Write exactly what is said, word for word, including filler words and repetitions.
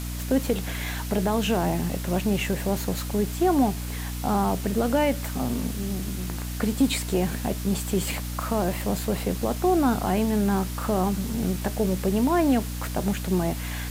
Аристотель, продолжая эту важнейшую философскую тему, предлагает критически отнестись к философии Платона, а именно к такому пониманию, к тому, что мы